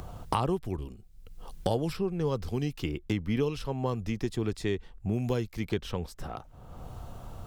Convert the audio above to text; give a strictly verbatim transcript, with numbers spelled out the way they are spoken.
আরও পড়ুন, অবসর নেওয়া ধোনিকে এই বিরল সম্মান দিতে চলেছে মুম্বাই ক্রিকেট সংস্থা।